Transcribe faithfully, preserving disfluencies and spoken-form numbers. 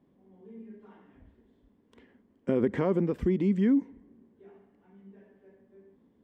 On a linear time axis. Uh, the curve in the three D view?